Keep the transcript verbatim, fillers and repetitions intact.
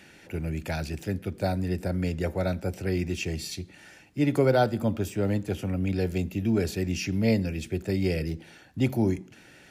I nuovi casi, trentotto anni l'età media, quarantatré i decessi. I ricoverati complessivamente sono mille ventidue, sedici meno rispetto a ieri, di cui